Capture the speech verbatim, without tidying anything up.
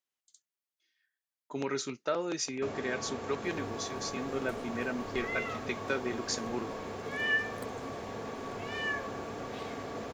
Como resultado decidió crear su propio negocio, siendo la primera mujer arquitecta de Luxemburgo.